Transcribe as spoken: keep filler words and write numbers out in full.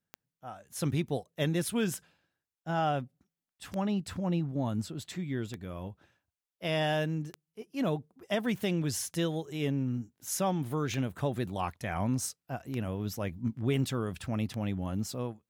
uh, some people, and this was uh, twenty twenty-one, so it was two years ago, and you know, everything was still in some version of COVID lockdowns. Uh, you know, it was like winter of twenty twenty-one. So